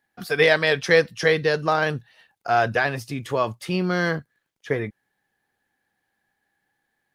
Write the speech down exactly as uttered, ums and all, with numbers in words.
Said, hey, I made a trade at the trade deadline. Uh, Dynasty twelve teamer. Traded